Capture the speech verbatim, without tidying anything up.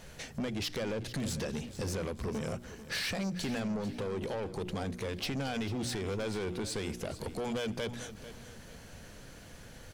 Meg is kellett küzdeni ezzel a problémával. Senki nem mondta, hogy alkotmányt kell csinálni, húsz évvel ezelőtt összehívták a konventet,